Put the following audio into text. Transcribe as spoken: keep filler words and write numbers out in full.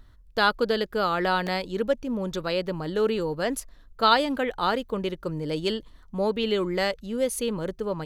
தாக்குதலுக்கு ஆளான இருபத்தி மூன்று வயது மல்லோரி ஓவன்ஸ், காயங்கள் ஆறிக்கொண்டிருக்கும் நிலையில் மோபிலிலுள்ள யூஎஸ்ஏ மருத்துவமனையில்